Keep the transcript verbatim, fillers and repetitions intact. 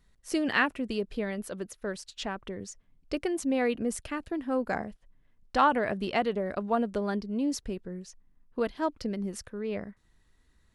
Soon after the appearance of its first chapters, Dickens married Miss Catherine Hogarth, daughter of the editor of one of the London newspapers, who had helped him in his career.